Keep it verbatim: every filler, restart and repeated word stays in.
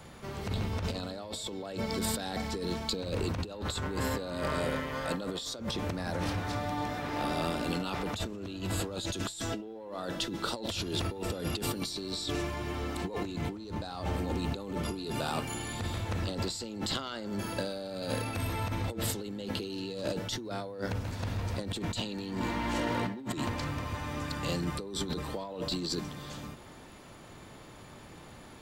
And I also like the fact that it, uh, it dealt with uh, another subject matter uh, and an opportunity for us to explore our two cultures, both our differences, what we agree about and what we don't agree about, and at the same time, uh, hopefully make a, a two-hour entertaining uh, movie. And those are the qualities that